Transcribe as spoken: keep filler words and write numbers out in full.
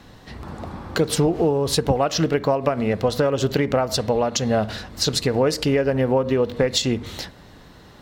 Kad su se povlačili preko Albanije, postojale su tri pravca povlačenja srpske vojske. Jedan je vodio od Peći